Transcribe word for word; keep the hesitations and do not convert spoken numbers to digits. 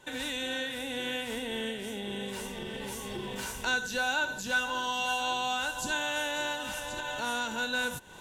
عجب جماعت اهل